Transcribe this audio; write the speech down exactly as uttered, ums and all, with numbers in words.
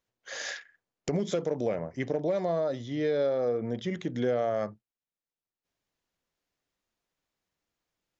Тому це проблема. І проблема є не тільки для